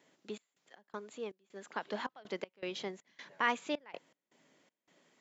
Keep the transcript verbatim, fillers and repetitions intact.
bus~ accountancy and business club to help out with the decorations but I say like